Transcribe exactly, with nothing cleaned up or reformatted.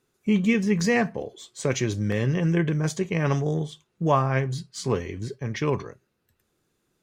He gives examples such as men and their domestic animals, wives, slaves, and children.